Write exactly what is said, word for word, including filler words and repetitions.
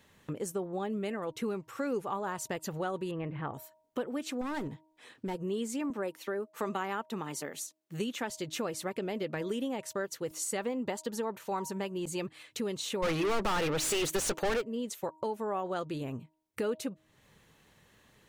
is the one mineral to improve all aspects of well-being and health. But which one? Magnesium Breakthrough from Bioptimizers, the trusted choice recommended by leading experts with seven best-absorbed forms of magnesium to ensure your body receives the support it needs for overall well-being. Go to